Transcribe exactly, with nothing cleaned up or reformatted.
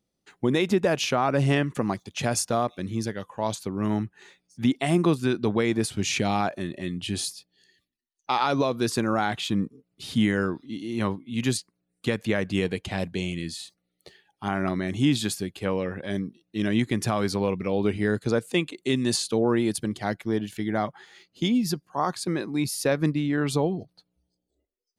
When they did that shot of him from like the chest up and he's like across the room, the angles, the, the way this was shot, and, and just, I, I love this interaction here. You know, you just get the idea that Cad Bane is, I don't know, man, he's just a killer. And, you know, you can tell he's a little bit older here because I think in this story, it's been calculated, figured out, he's approximately seventy years old.